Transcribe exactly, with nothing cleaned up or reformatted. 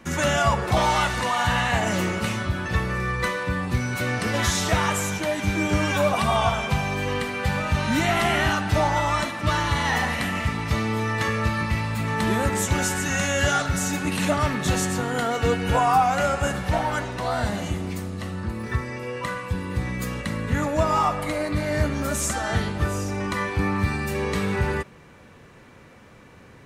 Fell point blank, a shot straight through the heart. Yeah, point blank. You're twisted up to become just another part of it. Point blank. You're walking in the saints.